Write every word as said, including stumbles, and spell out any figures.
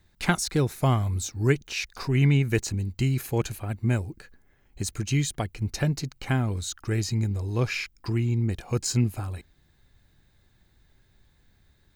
Catskill Farms' rich, creamy vitamin D fortified milk is produced by contented cows grazing in the lush, green mid-Hudson Valley.